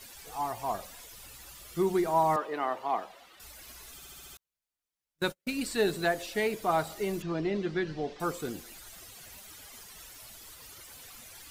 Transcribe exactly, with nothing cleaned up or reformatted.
our heart, who we are in our heart. The pieces that shape us into an individual person